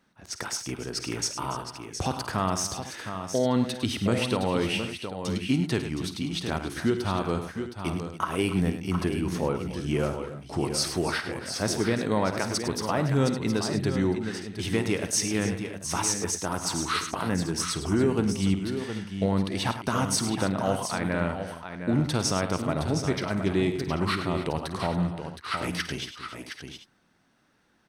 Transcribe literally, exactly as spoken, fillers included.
als Gastgeber des G S A Podcast und ich möchte euch die Interviews, die ich da geführt habe, in eigenen Interviewfolgen hier kurz vorstellen. Das heißt, wir werden immer mal ganz kurz reinhören in das Interview. Ich werde dir erzählen, was es dazu Spannendes zu hören gibt, und ich habe dazu dann auch eine Unterseite auf meiner Homepage angelegt, maluschka punkt com Schrägstrich